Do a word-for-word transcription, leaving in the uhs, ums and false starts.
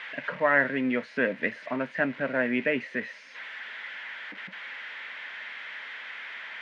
acquiring your service on a temporary basis.